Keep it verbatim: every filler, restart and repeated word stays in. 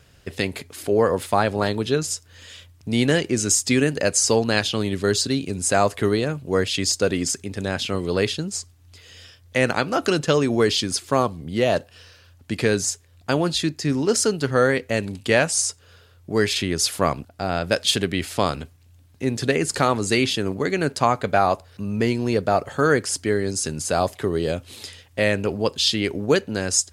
I think, four or five languages. Nina is a student at Seoul National University in South Korea, where she studies international relations. And I'm not going to tell you where she's from yet, because I want you to listen to her and guess where she is from. Uh, that should be fun. In today's conversation, we're going to talk about mainly about her experience in South Korea and what she witnessed